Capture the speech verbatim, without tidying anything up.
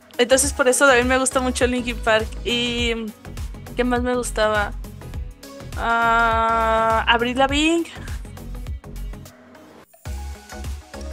Entonces por eso también me gusta mucho Linkin Park. Y ¿qué más me gustaba? Uh, Avril Lavigne.